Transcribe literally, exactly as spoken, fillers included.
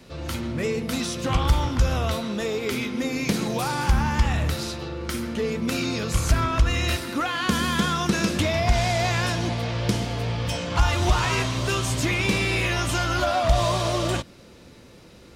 Made me stronger, made me wise, gave me a solid ground again. I wiped those tears alone.